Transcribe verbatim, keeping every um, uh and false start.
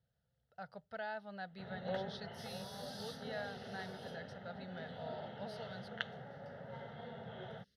ako právo na bývanie, že všetci ľudia, najmä teda ak sa bavíme o, o Slovensku,